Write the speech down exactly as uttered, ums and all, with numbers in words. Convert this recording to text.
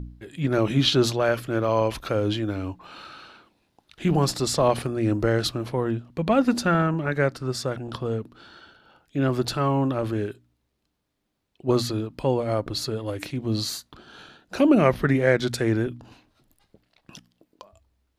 you know, he's just laughing it off because, you know, he wants to soften the embarrassment for you. But by the time I got to the second clip, you know, the tone of it was the polar opposite. Like, he was coming off pretty agitated.